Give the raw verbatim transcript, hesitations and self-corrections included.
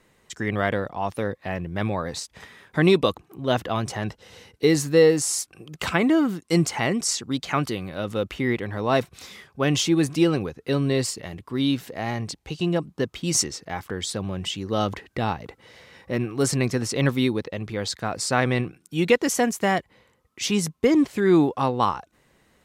screenwriter, author, and memoirist. Her new book, Left on tenth, is this kind of intense recounting of a period in her life when she was dealing with illness and grief and picking up the pieces after someone she loved died. And listening to this interview with N P R's Scott Simon, you get the sense that she's been through a lot.